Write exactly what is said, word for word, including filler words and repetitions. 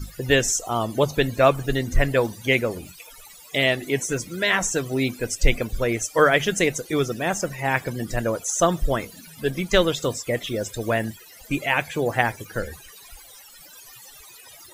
this um, what's been dubbed the Nintendo Giga Leak. And it's this massive leak that's taken place, or I should say it's, it was a massive hack of Nintendo at some point. The details are still sketchy as to when the actual hack occurred.